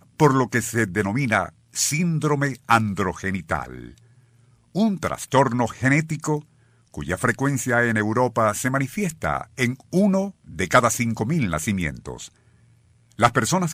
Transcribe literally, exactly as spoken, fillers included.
por lo que se denomina síndrome androgenital, un trastorno genético cuya frecuencia en Europa se manifiesta en uno de cada cinco mil nacimientos. Las personas